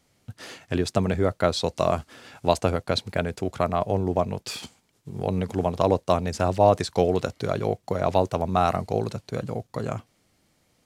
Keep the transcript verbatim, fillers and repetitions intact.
Eli jos tämmöinen hyökkäyssota, vastahyökkäys, mikä nyt Ukraina on luvannut, on niin kuin luvannut aloittaa, niin sehän vaatisi koulutettuja joukkoja ja valtavan määrän koulutettuja joukkoja.